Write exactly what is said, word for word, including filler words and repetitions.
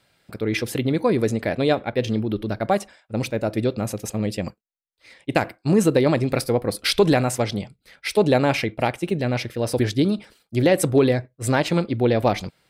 который еще в Средневековье возникает, но я, опять же, не буду туда копать, потому что это отведет нас от основной темы. Итак, мы задаем один простой вопрос. Что для нас важнее? Что для нашей практики, для наших философских убеждений является более значимым и более важным?